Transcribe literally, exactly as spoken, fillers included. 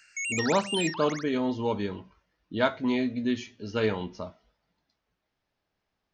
Do własnej torby ją złowię, jak niegdyś zająca.